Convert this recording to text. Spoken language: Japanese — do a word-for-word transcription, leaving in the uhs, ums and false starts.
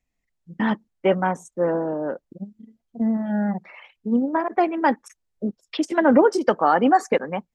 なってます。うーん。未だに、ま、つ月島の路地とかありますけどね。